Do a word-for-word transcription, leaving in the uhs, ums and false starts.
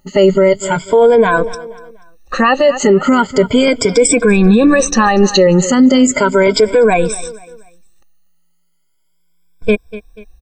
The favorites have fallen out. Kravitz and Croft appeared to disagree numerous times during Sunday's coverage of the race. It